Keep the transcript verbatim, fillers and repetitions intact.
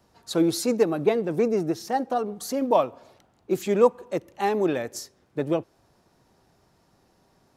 So you see them again, David is the central symbol. If you look at amulets that were